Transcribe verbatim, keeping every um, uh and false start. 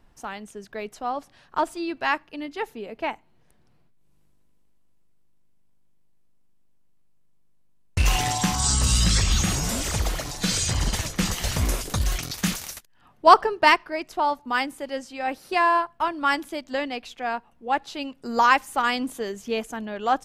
Sciences grade twelves. I'll see you back in a jiffy, okay? Welcome back, grade twelve Mindsetters. You are here on Mindset Learn Extra watching Life Sciences. Yes, I know lots